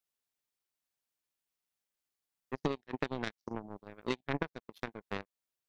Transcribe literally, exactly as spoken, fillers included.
जैसे एक घंटे में मैक्सिमम हो जाएगा, एक घंटा सफिशिएंट होता है।